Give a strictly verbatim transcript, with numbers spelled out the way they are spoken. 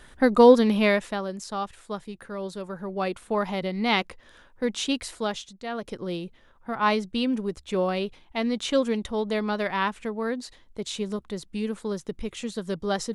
Her golden hair fell in soft, fluffy curls over her white forehead and neck. Her cheeks flushed delicately. Her eyes beamed with joy, and the children told their mother afterwards that she looked as beautiful as the pictures of the Blessed